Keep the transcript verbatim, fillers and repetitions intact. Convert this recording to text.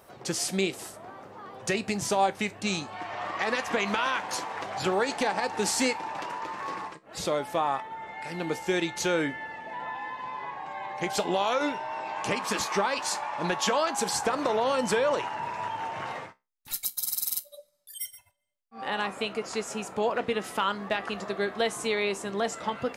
to Smith. Deep inside fifty. And that's been marked. Zarica had the sit so far. Game number thirty-two. Keeps it low. Keeps it straight. And the Giants have stunned the Lions early. And I think it's just he's brought a bit of fun back into the group. Less serious and less complicated.